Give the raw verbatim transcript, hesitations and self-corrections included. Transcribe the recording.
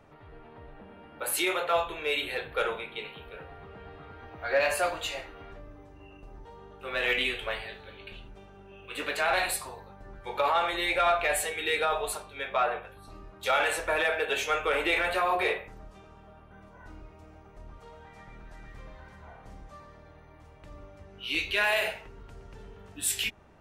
बस ये बताओ तुम मेरी हेल्प करोगे कि नहीं करोगे? अगर ऐसा कुछ है तो मैं रेडी हूँ तुम्हारी हेल्प करने के लिए। मुझे बचाना किसको होगा, वो कहाँ मिलेगा, कैसे मिलेगा, वो सब तुम्हें बाद में पता चलेगा। जाने से पहले अपने दुश्मन को नहीं देखना चाहोगे? ये क्या है? इसकी